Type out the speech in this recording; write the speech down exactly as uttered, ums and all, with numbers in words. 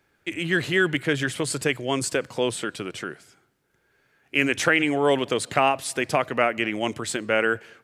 You're here because you're supposed to take one step closer to the truth. In the training world with those cops, they talk about getting one percent better.